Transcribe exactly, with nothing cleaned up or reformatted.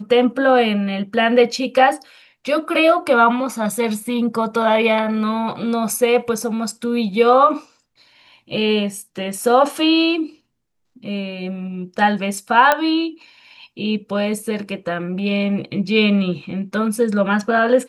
contemplo en el plan de chicas. Yo creo que vamos a hacer cinco, todavía no, no sé, pues somos tú y yo, este, Sophie, em, tal vez Fabi y puede ser que también Jenny. Entonces, lo más probable es